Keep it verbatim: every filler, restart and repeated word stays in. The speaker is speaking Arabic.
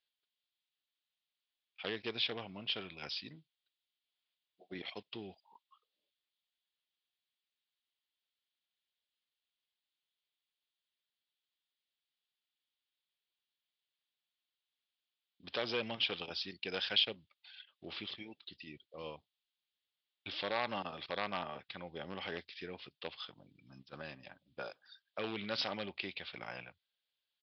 حاجة كده شبه منشر الغسيل، وبيحطوا. بتاع زي منشر الغسيل كده خشب، وفيه خيوط كتير اه. الفراعنة الفراعنة كانوا بيعملوا حاجات كتيرة في الطبخ من من زمان يعني، ده أول ناس عملوا كيكة في العالم.